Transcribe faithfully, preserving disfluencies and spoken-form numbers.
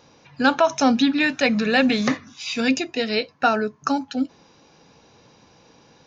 L'importante bibliothèque de l'abbaye fut récupérée par le canton.